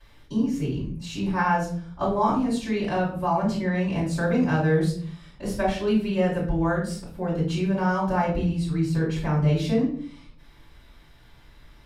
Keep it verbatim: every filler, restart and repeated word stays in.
Easy. She has a long history of volunteering and serving others, especially via the boards for the Juvenile Diabetes Research Foundation